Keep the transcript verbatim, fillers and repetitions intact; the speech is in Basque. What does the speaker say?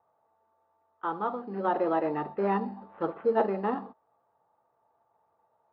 Hamabost negarregaren artean, zortzigarrena